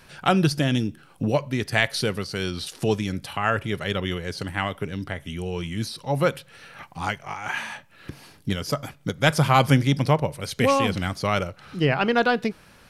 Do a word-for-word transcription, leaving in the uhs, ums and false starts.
understanding what the attack surface is for the entirety of A W S and how it could impact your use of it, I, I you know, so, that's a hard thing to keep on top of, especially well, as an outsider. Yeah, I mean, I don't think